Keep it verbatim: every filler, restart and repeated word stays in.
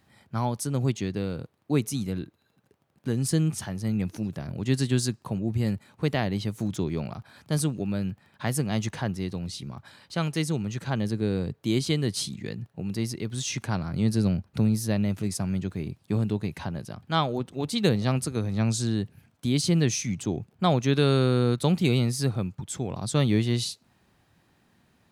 然后真的会觉得为自己的人生产生一点负担。我觉得这就是恐怖片会带来的一些副作用啦。但是我们还是很爱去看这些东西嘛。像这次我们去看的这个《碟仙的起源》，我们这一次也不是去看啦，因为这种东西是在 Netflix 上面就可以有很多可以看的这样。那我我记得很像这个很像是碟仙的续作，那我觉得总体而言是很不错啦。虽然有一些